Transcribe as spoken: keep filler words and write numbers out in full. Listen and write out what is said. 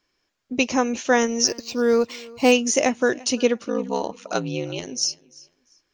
become friends through Haig's effort to get approval of unions.